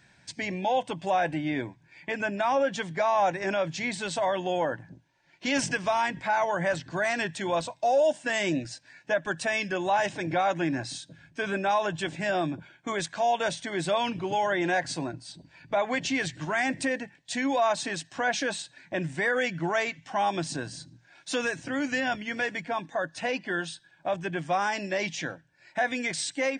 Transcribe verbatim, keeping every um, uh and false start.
be multiplied to you in the knowledge of God and of Jesus our Lord. His divine power has granted to us all things that pertain to life and godliness through the knowledge of Him who has called us to His own glory and excellence, by which He has granted to us His precious and very great promises, so that through them you may become partakers of the divine nature, having escaped